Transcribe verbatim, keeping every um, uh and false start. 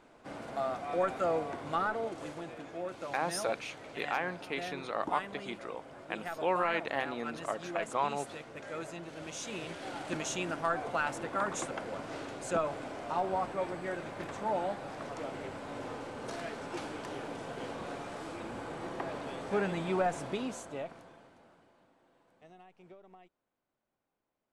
uh, ortho model. We went through ortho As milk, such, the iron cations are octahedral, and fluoride anions are trigonal. That goes into the machine to machine the hard plastic arch support. So I'll walk over here to the control. Put in the U S B stick, and then I can go to my